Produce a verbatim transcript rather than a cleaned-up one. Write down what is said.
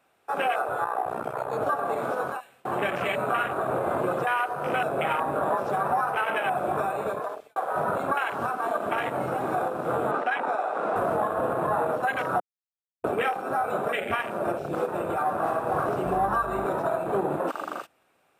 它的这个重点就是在你的前端有加色条，强化它的一个一个功效。另外，它还有开三个三个三个口，主要是让你可以看你的齿轮的咬合以及磨耗的一个程度。